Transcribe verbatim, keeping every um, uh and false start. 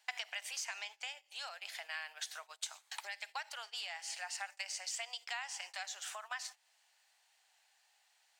que precisamente dio origen a nuestro bocho. Durante cuatro días las artes escénicas en todas sus formas